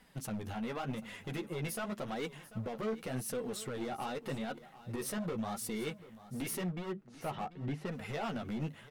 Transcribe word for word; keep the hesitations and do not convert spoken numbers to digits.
සංවිධානය වන්නේ. ඉතින් ඒ නිසාම තමයි බබල් කැන්සර් ඕස්ට්‍රේලියා ආයතනයත් දෙසැම්බර් මාසයේ ඩිසෙම්බියර් සහ ඩිසෙම්බර් නමින්